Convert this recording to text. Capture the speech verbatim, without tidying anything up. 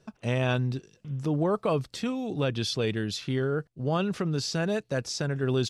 And the work of two legislators here, one from the Senate, that's Senator Liz